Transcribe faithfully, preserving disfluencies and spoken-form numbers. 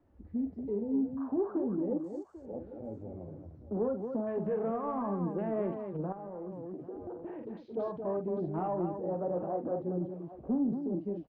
Im Kuchenmist? What seid ihr wrong? Sehr Klaus. Ich stopp vor dem Haus, er war das halt natürlich Hus und hier